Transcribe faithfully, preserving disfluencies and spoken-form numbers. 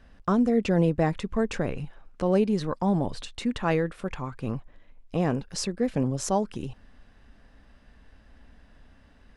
On their journey back to Portray, the ladies were almost too tired for talking, and Sir Griffin was sulky.